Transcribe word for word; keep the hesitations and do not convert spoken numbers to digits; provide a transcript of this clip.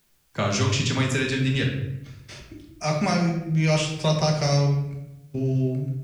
Ca joc și ce mai înțelegem din el. Acum, eu aș trata ca o